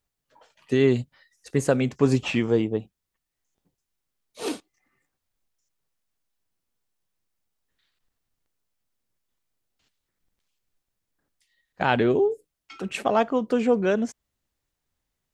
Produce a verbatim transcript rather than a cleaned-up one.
ter esse pensamento positivo aí, velho. Cara, eu tô te falar que eu tô jogando